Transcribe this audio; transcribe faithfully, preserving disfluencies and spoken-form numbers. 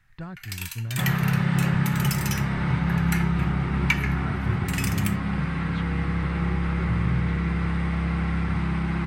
Doctor with an